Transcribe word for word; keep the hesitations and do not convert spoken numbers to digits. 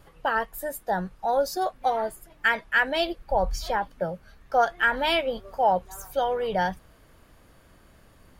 Park System also hosts an AmeriCorps chapter called AmeriCorps Florida.